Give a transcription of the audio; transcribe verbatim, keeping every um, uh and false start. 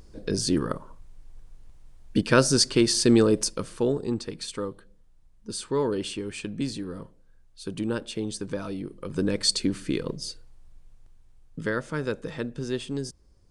is zero. Because this case simulates a full intake stroke, the swirl ratio should be zero, so do not change the value of the next two fields. Verify that the head position is